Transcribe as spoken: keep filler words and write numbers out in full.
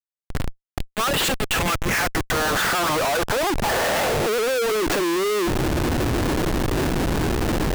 most of the time you have the door fully open. It really, to me,